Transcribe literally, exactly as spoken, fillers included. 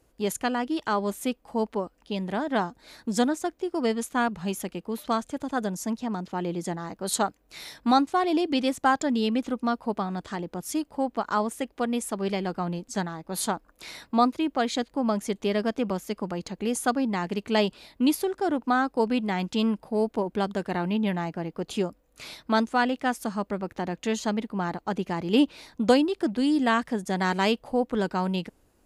यसका लागि आवश्यक खोप केन्द्र र जनशक्तिको व्यवस्था भइसकेको स्वास्थ्य तथा जनसङ्ख्या मन्त्रालयले जनाएको छ। मन्त्रालयले विदेशबाट नियमित रूपमा खोप आउन थालेपछि खोप आवश्यक पर्ने सबैलाई लगाउने जनाएको छ। मन्त्री परिषदको मङ्सिर तेह्र गते बसेको बैठकले सबै नागरिकलाई निशुल्क रूपमा कोभिड नाइन्टिन खोप उपलब्ध गराउने निर्णय गरेको थियो। मन्त्रालयका सहप्रवक्ता डाक्टर समीर कुमार अधिकारीले दैनिक दुई लाख जनालाई खोप लगाउने